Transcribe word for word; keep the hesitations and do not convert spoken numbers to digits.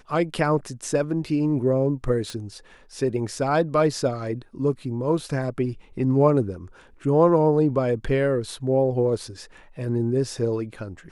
I counted seventeen grown persons sitting side by side, looking most happy in one of them, drawn only by a pair of small horses, and in this hilly country.